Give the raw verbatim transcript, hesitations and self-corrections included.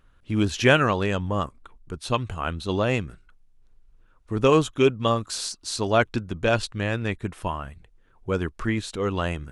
He was generally a monk, but sometimes a layman. For those good monks selected the best man they could find, whether priest or layman.